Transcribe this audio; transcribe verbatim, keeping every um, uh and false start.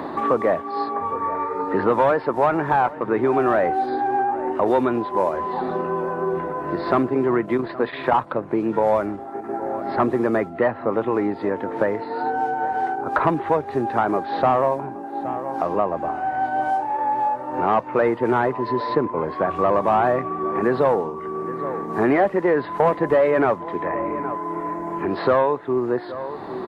forgets, is the voice of one half of the human race, a woman's voice. Is something to reduce the shock of being born, something to make death a little easier to face, a comfort in time of sorrow, a lullaby. And our play tonight is as simple as that lullaby and as old, and yet it is for today and of today. And so through this